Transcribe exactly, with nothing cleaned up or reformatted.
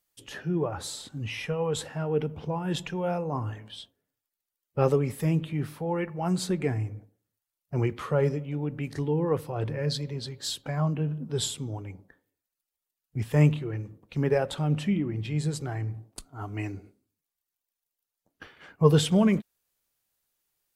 to us and show us how it applies to our lives. Father, we thank you for it once again, and we pray that you would be glorified as it is expounded this morning. We thank you and commit our time to you in Jesus' name. Amen. Well, this morning